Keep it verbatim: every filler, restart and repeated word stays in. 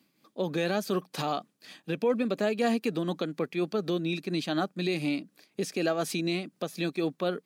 और गहरा सुर्ख था। रिपोर्ट में बताया गया है कि दोनों कनपट्टियों पर दो नील के निशानात मिले हैं। इसके अलावा सीने, पसलियों के ऊपर